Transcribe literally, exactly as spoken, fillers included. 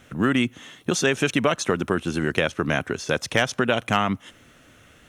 Rudy, you'll save fifty bucks toward the purchase of your Casper mattress. That's Casper dot com.